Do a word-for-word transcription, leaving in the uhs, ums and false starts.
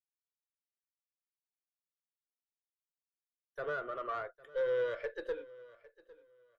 تمام، انا معاك. آه، حته ال...